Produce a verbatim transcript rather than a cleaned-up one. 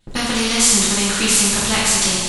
Beverly listened with increasing perplexity.